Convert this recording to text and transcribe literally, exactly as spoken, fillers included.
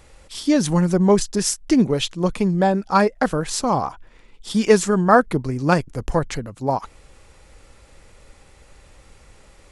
He is one of the most distinguished-looking men I ever saw. He is remarkably like the portrait of Locke.